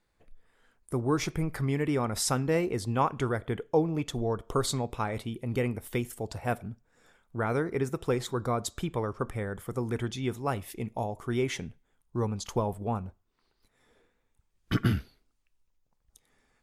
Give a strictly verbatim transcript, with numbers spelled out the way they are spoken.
The worshiping community on a Sunday is not directed only toward personal piety and getting the faithful to heaven. Rather, it is the place where God's people are prepared for the liturgy of life in all creation. Romans twelve one.